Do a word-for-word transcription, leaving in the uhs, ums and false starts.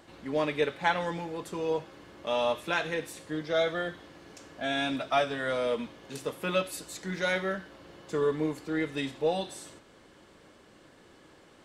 you want to get a panel removal tool, a flathead screwdriver, and either um, just a Phillips screwdriver to remove three of these bolts.